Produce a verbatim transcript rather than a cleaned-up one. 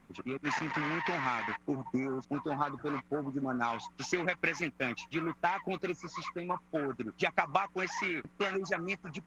E eu me sinto muito honrado por Deus, muito honrado pelo povo de Manaus, de ser o representante, de lutar contra esse sistema podre, de acabar com esse planejamento de